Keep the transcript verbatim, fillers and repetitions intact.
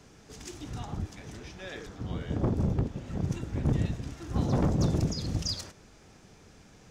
Ja. Ganz schön schnell rollen.